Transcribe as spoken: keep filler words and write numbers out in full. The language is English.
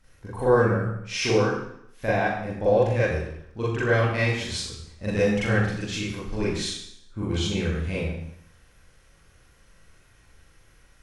The coroner, short, fat, and bald-headed, looked around anxiously and then turned to the chief of police, who was near at hand.